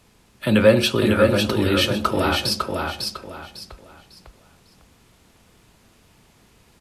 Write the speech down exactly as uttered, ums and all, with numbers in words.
And eventually, and eventually her ventilation collapsed, collapsed, collapsed.